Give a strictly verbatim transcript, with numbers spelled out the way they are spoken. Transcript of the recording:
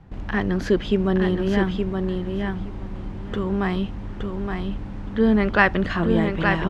อ่านหนังสือพิมพ์วันนี้หรือยังพิมพ์วันนี้หรือยังรู้ไหมรู้ไหมเรื่องนั้นกลายเป็นข่าวใหญ่ไปแล้ว